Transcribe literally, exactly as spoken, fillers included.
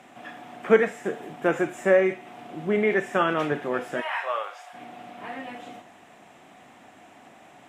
Put a, does it say, we need a sign on the door saying closed? I don't know if she's...